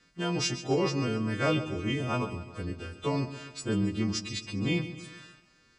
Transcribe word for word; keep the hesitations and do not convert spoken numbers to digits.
Μια μουσικός με μεγάλη πορεία άνω των πενήντα ετών στην ελληνική μουσική σκηνή.